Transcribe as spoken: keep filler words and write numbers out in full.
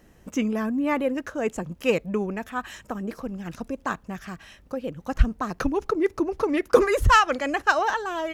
จริงแล้วเนี่ยเดียนก็เคยสังเกตดูนะคะตอนนี้คนงานเขาไปตัดนะคะก็เห็นเขาก็ทำปากขมุบขมิบขมุบขมิบก็ไม่ทราบเหมือนกันนะคะว่าอะไร